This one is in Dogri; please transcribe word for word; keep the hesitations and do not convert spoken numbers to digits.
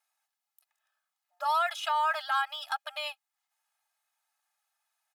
दौड़ शौड़ लानी अपने